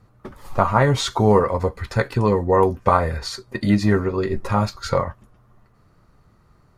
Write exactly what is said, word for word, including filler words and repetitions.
The higher score of a particular world bias, the easier related tasks are.